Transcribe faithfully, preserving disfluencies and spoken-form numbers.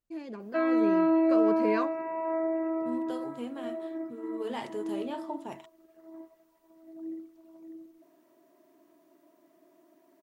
Hay đắn đo gì, cậu có thế không? Ừm, tớ cũng thế mà. Ừm, với lại tớ thấy nhá, không phải